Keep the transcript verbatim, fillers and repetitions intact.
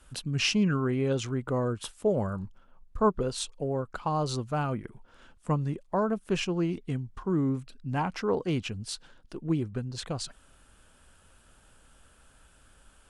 machinery as regards form, purpose, or cause of value from the artificially improved natural agents that we have been discussing.